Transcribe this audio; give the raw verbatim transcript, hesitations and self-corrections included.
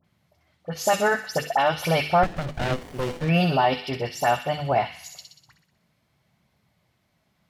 The suburbs of Owsley Park and Owsley Green lie to the south and west.